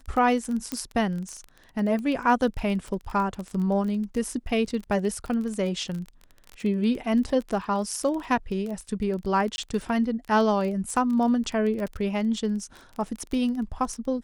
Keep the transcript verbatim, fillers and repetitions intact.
surprise and suspense, and every other painful part of the morning dissipated by this conversation, she re-entered the house so happy as to be obliged to find an alloy in some momentary apprehensions of its being impossible